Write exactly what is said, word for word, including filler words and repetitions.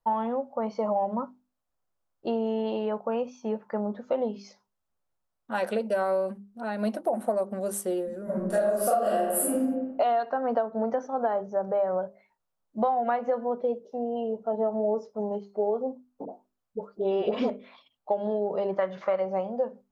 sonho conhecer Roma e eu conheci, eu fiquei muito feliz. Ai, que legal. Ai, muito bom falar com você, viu? Tá com saudades. É, eu também tava com muita saudade, Isabela. Bom, mas eu vou ter que fazer almoço pro meu esposo, porque como ele tá de férias ainda,